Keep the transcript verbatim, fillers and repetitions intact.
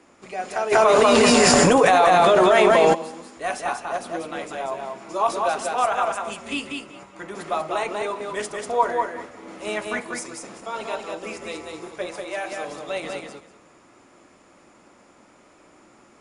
We got Talib Kweli's new album, Gutter Rainbows. That's hot. That's a real nice album. We also got Slaughterhouse E P, produced by Black Milk, Mister Porter, and Frequency. Finally got the release date. We faced Fiasco's Layers.